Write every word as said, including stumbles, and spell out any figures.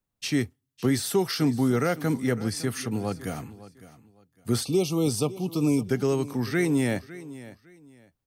по иссохшим буеракам и облысевшим лагам. Выслеживая запутанные до головокружения